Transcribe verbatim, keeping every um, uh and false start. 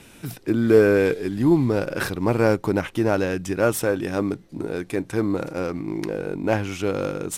اليوم آخر مرة كنا حكينا على دراسة اللي هم كانت هم نهج